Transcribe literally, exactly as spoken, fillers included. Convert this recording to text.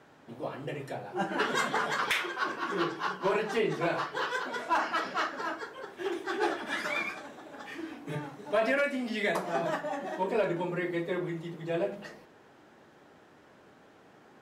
Iku Amerika lah. Gonna change lah. Pajero tinggi kan? Okey lah, di pemberi kereta berhenti tepi jalan.